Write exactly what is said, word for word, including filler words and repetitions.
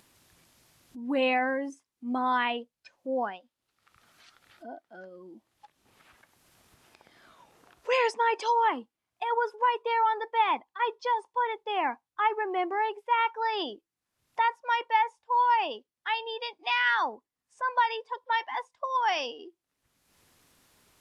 Where's my toy? Uh-oh. Where's my toy? It was right there on the bed. I just put it there. I remember exactly. That's my best toy. I need it now. Somebody took my best toy.